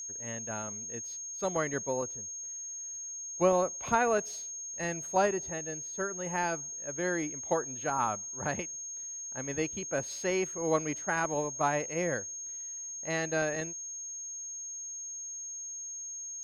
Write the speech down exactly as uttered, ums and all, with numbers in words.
And um, it's somewhere in your bulletin. Well, pilots and flight attendants certainly have a very important job, right? I mean, they keep us safe when we travel by air. And uh, and